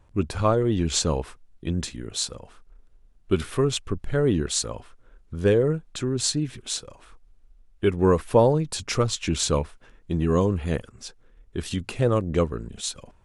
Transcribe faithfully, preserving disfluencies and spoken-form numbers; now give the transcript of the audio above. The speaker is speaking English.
Retire yourself into yourself, but first prepare yourself there to receive yourself. It were a folly to trust yourself in your own hands if you cannot govern yourself.